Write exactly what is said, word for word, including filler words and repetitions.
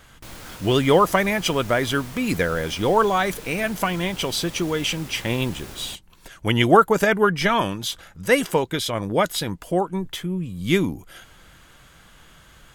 Will your financial advisor be there as your life and financial situation changes? When you work with Edward Jones, they focus on what's important to you.